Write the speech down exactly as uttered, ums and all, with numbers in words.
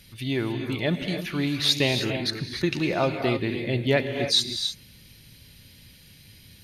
View, the M P three standard is completely outdated, and yet it's